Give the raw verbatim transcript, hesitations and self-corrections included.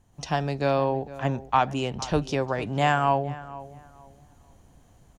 time ago. I'm Avi in Tokyo right now.